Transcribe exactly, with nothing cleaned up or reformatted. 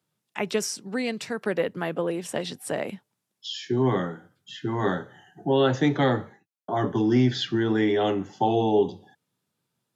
I just reinterpreted my beliefs, I should say. Sure, sure. Well, I think our our beliefs really unfold